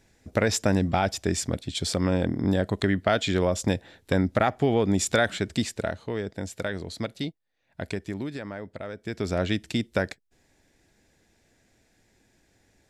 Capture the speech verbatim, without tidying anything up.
prestane báť tej smrti, čo sa mne ako keby páči, že vlastne ten prapôvodný strach všetkých strachov je ten strach zo smrti. A keď tí ľudia majú práve tieto zážitky, tak